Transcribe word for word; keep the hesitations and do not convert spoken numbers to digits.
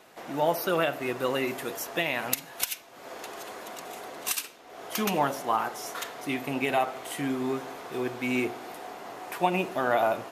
You also have the ability to expand two more slots, so you can get up to, it would be twenty or uh,